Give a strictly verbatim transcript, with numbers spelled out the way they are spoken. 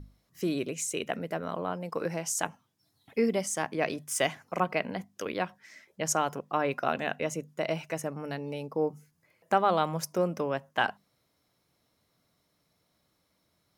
fiilis siitä, mitä me ollaan niin kuin yhdessä, yhdessä ja itse rakennettu ja, ja saatu aikaan. Ja, ja sitten ehkä semmoinen, niin kuin, tavallaan musta tuntuu, että